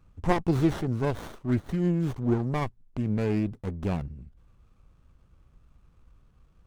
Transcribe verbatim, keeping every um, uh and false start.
The proposition thus refused will not be made again.